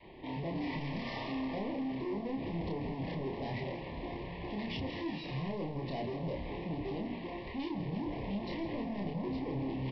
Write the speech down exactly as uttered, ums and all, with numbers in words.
शक्तिशाली हो जाती है, लेकिन फिर भी पीछे करना नहीं छोड़ती।